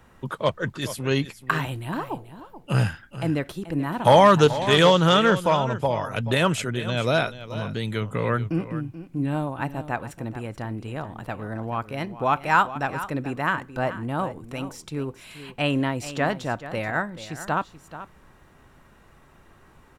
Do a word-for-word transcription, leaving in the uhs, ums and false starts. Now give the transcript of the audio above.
card this week. I know. And they're keeping that on. Or the Dillon Hunter falling apart. I damn sure didn't have that on my bingo card. Mm-mm. No, I thought that was going to be a done deal. I thought we were going to walk in, walk out. That was going to be that. But no, thanks to a nice judge up there, she stopped.